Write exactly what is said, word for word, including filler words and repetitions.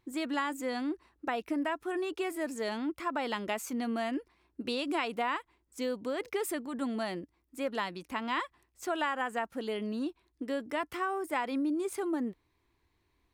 जेब्ला जों बायखोन्दाफोरनि गेजेरजों थाबायलांगासिनोमोन, बे गाइडआ जोबोद गोसो गुदुंमोन जेब्ला बिथाङा च'ला राजाफोलेरनि गोग्गाथाव जारिमिननि सोमोन्दै